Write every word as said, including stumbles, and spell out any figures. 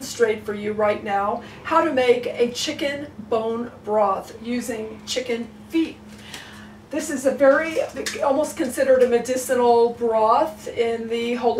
Demonstrate for you right now how to make a chicken bone broth using chicken feet. This is a very, almost considered a medicinal broth in the holistic